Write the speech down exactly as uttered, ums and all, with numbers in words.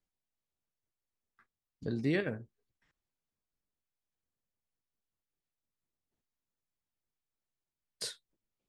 del día.